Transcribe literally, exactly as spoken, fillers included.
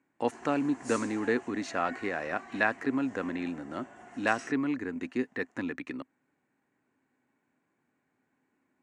Ophthalmic ധമനിയുടെ ഒരു ശാഖയായ lacrimal ധമനിയിൽ നിന്ന് lacrimal ഗ്രന്ഥിക്ക് രക്തം ലഭിക്കുന്നു.